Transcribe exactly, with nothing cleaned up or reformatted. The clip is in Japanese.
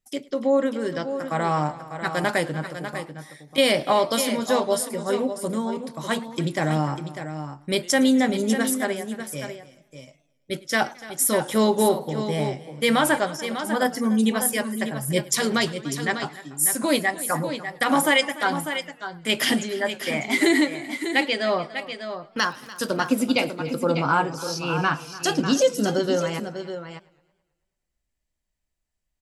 スケットボール部だったから、なんか仲良くなった子が。で、あ、私もじゃあバスケ入ろうかなとか入ってみたら、めっちゃみんなミニバスからやってて、めっちゃ、そう、強豪校で、で、まさかの友達もミニバスやってたからめっちゃうまいっていう、なんか、すごいなんかもう、騙された感って感じになって。だけど、だけど、まあ、ちょっと負けず嫌いっていうところもあるし、まあ、ちょっと技術の部分はや、